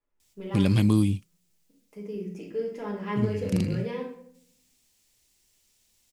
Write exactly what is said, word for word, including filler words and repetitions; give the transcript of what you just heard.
mười lăm hai mươi. Thế thì chị cứ cho là hai mươi triệu một đứa Ừm, nhá.